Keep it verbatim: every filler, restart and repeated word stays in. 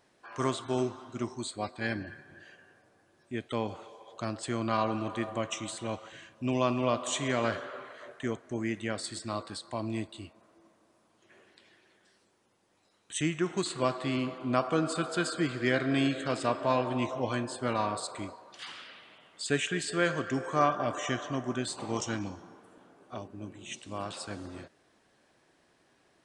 prosbou k Duchu Svatému. Je to v kancionálu modlitba číslo nula nula tři, ale ty odpovědi asi znáte z paměti. Přijď, Duchu Svatý, naplň srdce svých věrných a zapál v nich oheň své lásky. Sešli svého ducha a všechno bude stvořeno a obnovíš tvář země.